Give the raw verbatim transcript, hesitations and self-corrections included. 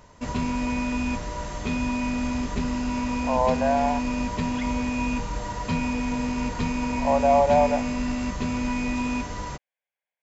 Hola. Hola, hola, hola.